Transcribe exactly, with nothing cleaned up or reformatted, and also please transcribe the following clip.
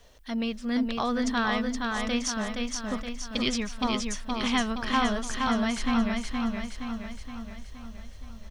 I made limp all the time. All the time. Stay smart. Stay smart. It is your fault. It is your fault. I have a callus on my finger.